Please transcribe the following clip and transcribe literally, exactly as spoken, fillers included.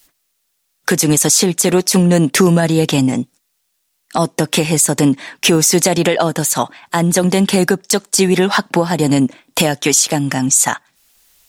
그 중에서 실제로 죽는 두 마리의 개는 어떻게 해서든 교수 자리를 얻어서 안정된 계급적 지위를 확보하려는 대학교 시간 강사